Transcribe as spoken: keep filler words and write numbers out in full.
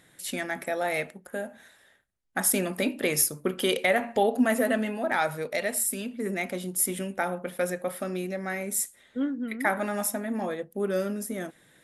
que tinha naquela época, assim, não tem preço, porque era pouco, mas era memorável. Era simples, né, que a gente se juntava para fazer com a família, mas Uhum. ficava na nossa memória por anos e anos.